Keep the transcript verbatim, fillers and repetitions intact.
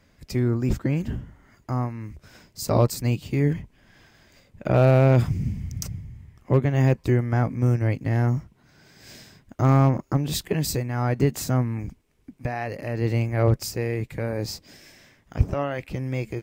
to leaf green. Um, solid snake here. Uh, we're gonna head through Mount Moon right now. Um, I'm just gonna say now I did some bad editing, I would say, because I thought I can make a